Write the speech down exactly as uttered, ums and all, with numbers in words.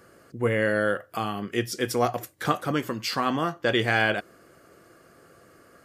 where um, it's it's a lot of co- coming from trauma that he had